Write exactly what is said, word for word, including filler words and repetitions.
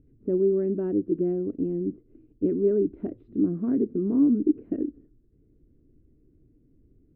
So we were invited to go, and it really touched my heart as a mom because